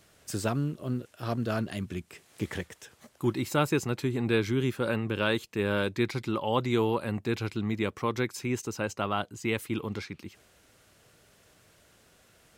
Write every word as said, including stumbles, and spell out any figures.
zusammen und haben da einen Einblick gekriegt. Gut, ich saß jetzt natürlich in der Jury für einen Bereich, der Digital Audio and Digital Media Projects hieß. Das heißt, da war sehr viel unterschiedlich.